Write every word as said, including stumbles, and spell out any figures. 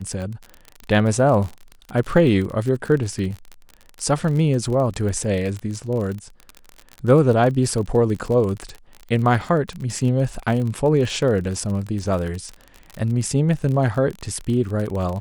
and said, Damosel, I pray you, of your courtesy, suffer me as well to essay as these lords. Though that I be so poorly clothed, in my heart meseemeth I am fully assured as some of these others, and meseemeth in my heart to speed right well.